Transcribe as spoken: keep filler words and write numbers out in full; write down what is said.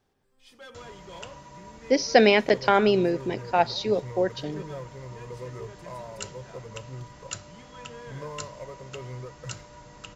This Samantha Tommy movement costs you a fortune.